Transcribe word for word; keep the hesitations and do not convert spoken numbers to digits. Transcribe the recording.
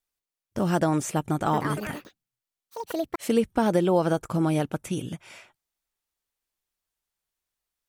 Då hade hon slappnat av lite. Filippa hade lovat att komma och hjälpa till.